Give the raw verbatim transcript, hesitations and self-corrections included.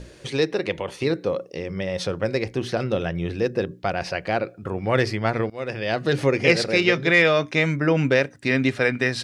Newsletter, que por cierto, eh, me sorprende que esté usando la newsletter para sacar rumores y más rumores de Apple, porque es que repente... yo creo que en Bloomberg tienen diferentes